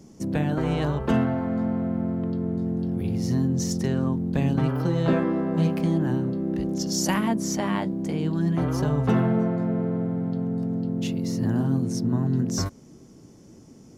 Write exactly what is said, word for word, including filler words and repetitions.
It's barely open, reason's still barely clear. Waking up, it's a sad, sad day when it's over. Chasing all those moments